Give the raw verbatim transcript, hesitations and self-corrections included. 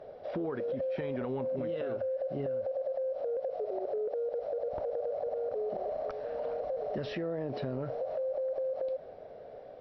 four to keep changing a one point two. Yeah, yeah. That's your antenna.